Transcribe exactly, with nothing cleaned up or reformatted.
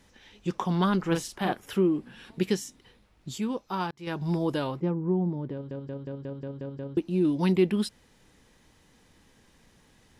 You command respect through, because you are their model, their role model. With you, when they do